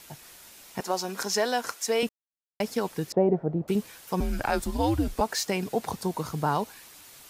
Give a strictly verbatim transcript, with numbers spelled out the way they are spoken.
Het was een gezellig tweekamertje op de tweede verdieping van een uit rode baksteen opgetrokken gebouw